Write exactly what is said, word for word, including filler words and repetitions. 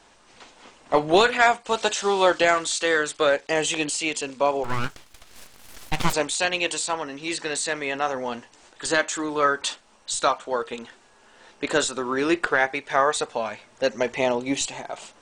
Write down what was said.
I would have put the Truller downstairs, but as you can see, it's in bubble wrap. Because I'm sending it to someone, and he's going to send me another one. Because that TrueAlert stopped working. Because of the really crappy power supply that my panel used to have.